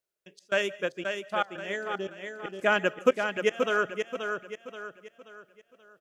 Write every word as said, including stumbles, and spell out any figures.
sake that the narrative kind of put together, together, together, together, together.